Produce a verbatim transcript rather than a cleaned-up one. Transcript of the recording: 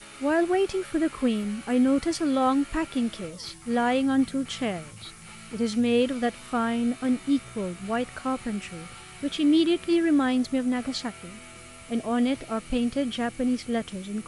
While waiting for the Queen, I notice a long packing case lying on two chairs. It is made of that fine, unequalled white carpentry which immediately reminds me of Nagasaki, and on it are painted Japanese letters in